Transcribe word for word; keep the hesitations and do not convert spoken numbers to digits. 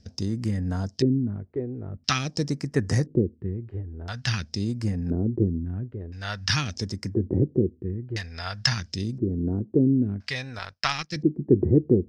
ती घेना तिन्ना किन्ना तात तिकित धैते ते घेना धाती घेना धिन्ना घेना धात तिकित धैते ते घेना धाती घेना तिन्ना किन्ना तात तिकित धैते